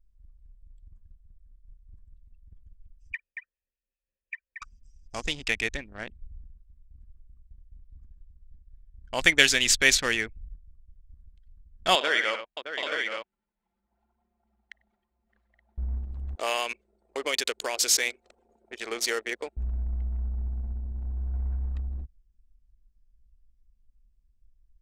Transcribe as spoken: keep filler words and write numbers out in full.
I don't think he can get in, right? I don't think there's any space for you. Oh, there you go. Oh, there you, oh, go. There you go. Um, we're going to the processing. Did you lose your vehicle?